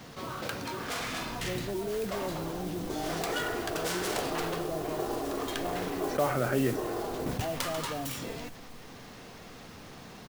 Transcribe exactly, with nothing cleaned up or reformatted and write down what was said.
صح، ده حقيقي.